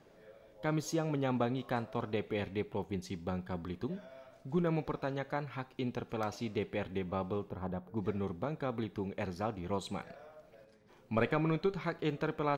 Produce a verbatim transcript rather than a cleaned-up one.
Kamis siang menyambangi kantor D P R D Provinsi Bangka Belitung guna mempertanyakan hak interpelasi D P R D Babel terhadap Gubernur Bangka Belitung Erzaldi Rosman. Mereka menuntut hak interpelasi